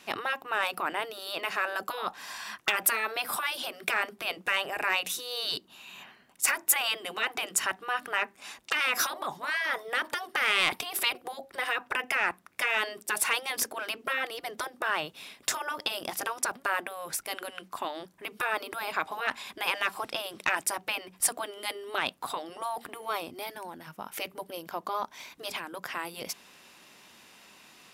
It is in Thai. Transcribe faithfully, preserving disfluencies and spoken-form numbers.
มากมายก่อนหน้านี้นะคะแล้วก็อาจจะไม่ค่อยเห็นการเปลี่ยนแปลงอะไรที่ชัดเจนหรือว่าเด่นชัดมากนักแต่เขาบอกว่านับตั้งแต่ที่ Facebook นะคะประกาศการจะใช้เงินสกุล Libra นี้เป็นต้นไปทั่วโลกเองอาจจะต้องจับตาดูเงินเงินของ Libra นี้ด้วยค่ะเพราะว่าในอนาคตเองอาจจะเป็นสกุลเงินใหม่ของโลกด้วยแน่นอนนะคะเพราะ Facebook เองเขาก็มีฐานลูกค้าเยอะ